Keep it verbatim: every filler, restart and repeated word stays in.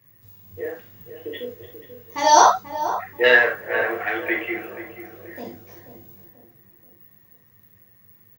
Hello? Hello? Yeah, um, I'm thinking. thinking. Think.